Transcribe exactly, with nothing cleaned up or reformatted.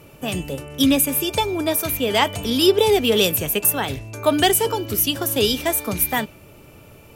y necesitan una sociedad libre de violencia sexual. Conversa con tus hijos e hijas constantemente.